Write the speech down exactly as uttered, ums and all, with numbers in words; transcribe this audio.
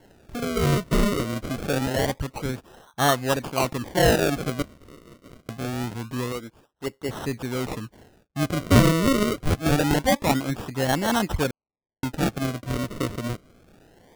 showing a lot of pictures of what it's like in home to the dealing with this situation. You can see them in the book on Instagram and on Twitter.